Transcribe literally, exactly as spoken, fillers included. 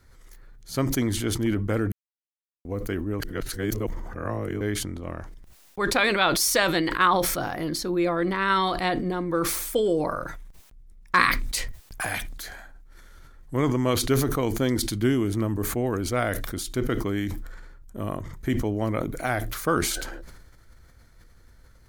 some things just need a better what they really our relations are. We're talking about seven alpha, and so we are now at number four, act. Act. One of the most difficult things to do is number four is act, because typically uh, people want to act first.